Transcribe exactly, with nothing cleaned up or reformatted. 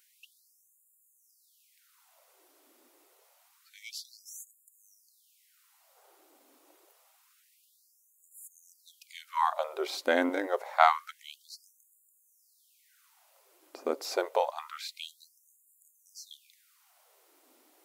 Our understanding of how the world is. So that simple understanding.